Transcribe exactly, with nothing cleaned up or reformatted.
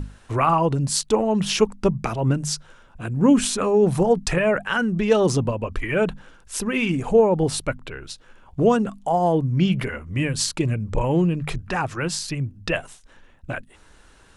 growled and storms shook the battlements, and Rousseau, Voltaire, and Beelzebub appeared, three horrible spectres. One all meagre, mere skin and bone, and cadaverous, seemed death. That